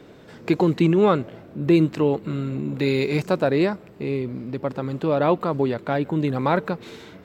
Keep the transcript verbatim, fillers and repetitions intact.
que continúan dentro de esta tarea, eh, departamento de Arauca, Boyacá y Cundinamarca,